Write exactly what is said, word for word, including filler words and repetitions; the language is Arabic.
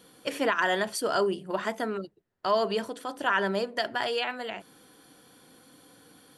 قفل على نفسه قوي هو حتى م- اه بياخد فترة على ما يبدأ بقى يعمل ع-